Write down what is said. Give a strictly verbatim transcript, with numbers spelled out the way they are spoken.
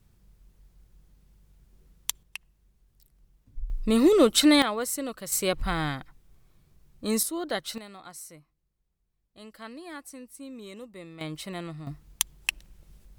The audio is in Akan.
Mehunu twene a wasi no kɛseɛ paa. Nsuo da twene no ase. Nkanea tenten mmienu bemmɛn twene no ho.